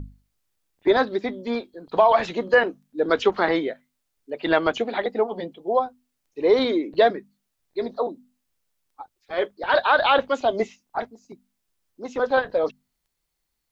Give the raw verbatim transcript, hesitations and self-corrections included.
في ناس بتدي انطباع وحش جدا لما تشوفها هي، لكن لما تشوف الحاجات اللي هم بينتجوها تلاقيه جامد جامد قوي. فاهم؟ عارف مثلا ميسي، عارف ميسي ميسي مثلا انت لو